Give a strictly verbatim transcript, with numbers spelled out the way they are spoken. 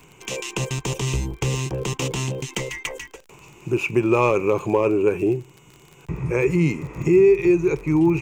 Bismillah ar-Rahman ar-Rahim. Uh, E. A is accused